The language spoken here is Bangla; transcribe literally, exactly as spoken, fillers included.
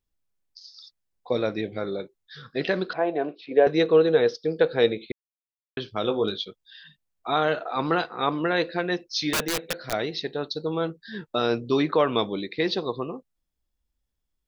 কলা দিয়ে ভালো লাগে। এটা আমি খাইনি, আমি চিড়া দিয়ে কোনোদিন আইসক্রিমটা খাইনি, খেয়ে বেশ ভালো বলেছো। আর আমরা আমরা এখানে চিড়া দিয়ে একটা খাই, সেটা হচ্ছে তোমার আহ, দই কর্মা বলি, খেয়েছো কখনো?